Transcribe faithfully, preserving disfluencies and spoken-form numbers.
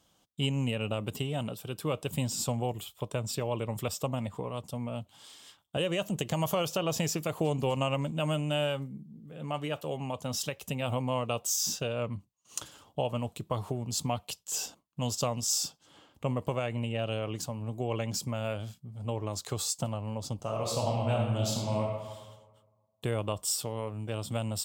in i det där beteendet. För det tror jag att det finns en sån våldspotential i de flesta människor. Att de, jag vet inte, kan man föreställa sig en situation då när, de, när man, man vet om att en släktingar har mördats eh, av en ockupationsmakt någonstans. De är på väg ner, liksom, de går längs med Norrlandskusten eller något sånt där. Och så har man vänner som har dödats och deras vänner